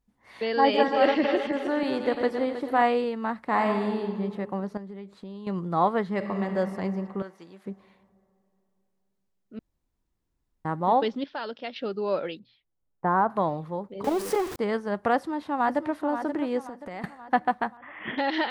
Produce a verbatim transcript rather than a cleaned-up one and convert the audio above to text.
Mas agora eu Beleza. preciso ir. Depois a gente vai marcar aí, a gente vai conversando direitinho, novas recomendações, inclusive. Tá bom? Depois me fala o que achou do Orange. Tá bom, vou com Beleza. certeza. A próxima chamada é pra falar sobre isso até.